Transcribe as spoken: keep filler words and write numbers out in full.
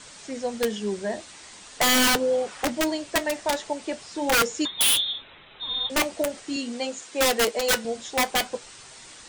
precisam de ajuda. Um, o bullying também faz com que a pessoa se não confie nem sequer em adultos, lá está,